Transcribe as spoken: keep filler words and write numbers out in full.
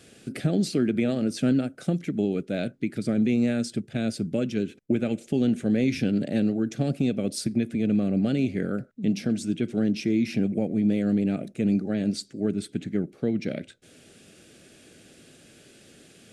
the counselor, to be honest, I'm not comfortable with that because I'm being asked to pass a budget without full information. And we're talking about significant amount of money here in terms of the differentiation of what we may or may not get in grants for this particular project.